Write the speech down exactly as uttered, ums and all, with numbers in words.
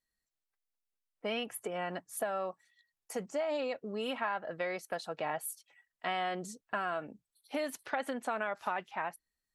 Thanks, Dan. So today we have a very special guest, and um, his presence on our podcast